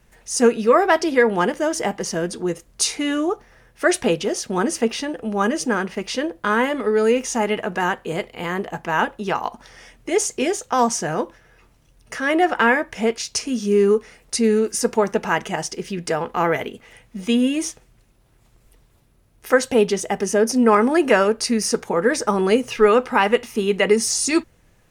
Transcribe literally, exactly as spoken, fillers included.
So you're about to hear one of those episodes with two first pages. One is fiction, one is nonfiction. I'm really excited about it and about y'all. This is also kind of our pitch to you to support the podcast if you don't already. These First Pages episodes normally go to supporters only through a private feed that is super